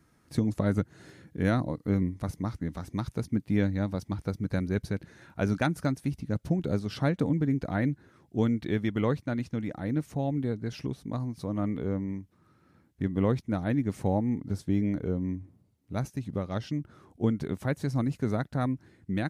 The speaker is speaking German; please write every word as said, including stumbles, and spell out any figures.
beziehungsweise ja, ähm, was macht was macht das mit dir, ja, was macht das mit deinem Selbstwert? Also ganz, ganz wichtiger Punkt, also schalte unbedingt ein und äh, wir beleuchten da nicht nur die eine Form der, des Schlussmachens, sondern ähm, wir beleuchten da einige Formen, deswegen ähm, lass dich überraschen und äh, falls wir es noch nicht gesagt haben, merk